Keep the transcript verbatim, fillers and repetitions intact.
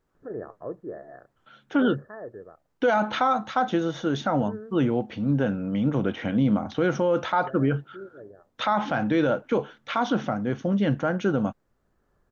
不了解呀，就是菜对吧？对啊，他他其实是向往嗯，自由、平等、民主的权利嘛，所以说他特别，原来是这样。他反对的就他是反对封建专制的嘛。